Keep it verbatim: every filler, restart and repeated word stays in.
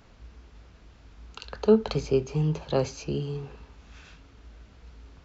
кто президент в россии